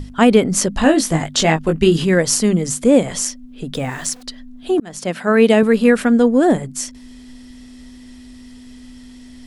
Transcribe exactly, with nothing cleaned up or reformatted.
"I didn't suppose that chap would be here as soon as this," he gasped. "He must have hurried over here from the woods."